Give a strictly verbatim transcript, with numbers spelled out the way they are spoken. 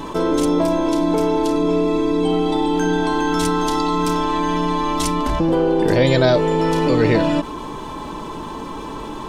You're hanging out over here.